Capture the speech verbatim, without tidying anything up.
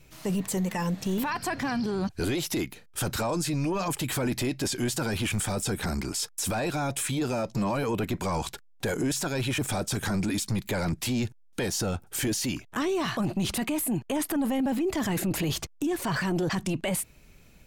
Da gibt's eine Garantie. Fahrzeughandel. Richtig. Vertrauen Sie nur auf die Qualität des österreichischen Fahrzeughandels. Zweirad, Vierrad, neu oder gebraucht. Der österreichische Fahrzeughandel ist mit Garantie besser für Sie. Ah ja, und nicht vergessen, erster November Winterreifenpflicht. Ihr Fachhandel hat die besten...